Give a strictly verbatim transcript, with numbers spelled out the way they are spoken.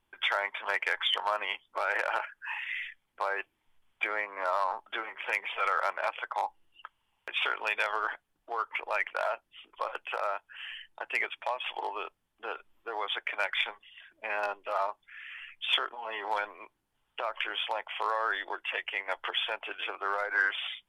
trying to make extra money by uh, by doing uh, doing things that are unethical. It certainly never worked like that, but uh, I think it's possible that, that there was a connection. And uh, certainly when doctors like Ferrari were taking a percentage of the riders'